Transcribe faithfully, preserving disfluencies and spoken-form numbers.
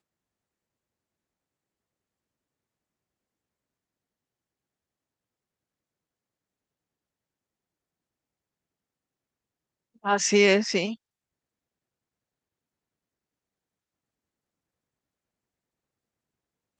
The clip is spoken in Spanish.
Así es, sí.